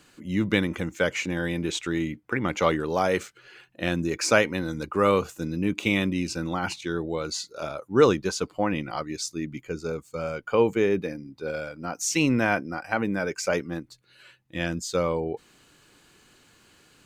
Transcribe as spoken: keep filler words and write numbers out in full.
You've been in confectionery industry pretty much all your life, and the excitement and the growth and the new candies. And last year was uh, really disappointing, obviously, because of uh, COVID and uh, not seeing that, not having that excitement. And so